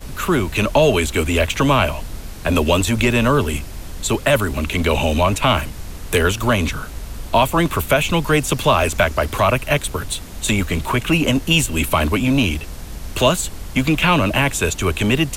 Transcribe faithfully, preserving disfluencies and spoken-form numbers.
Crew can always go the extra mile, and the ones who get in early so everyone can go home on time. There's Grainger, offering professional-grade supplies backed by product experts so you can quickly and easily find what you need. Plus, you can count on access to a committed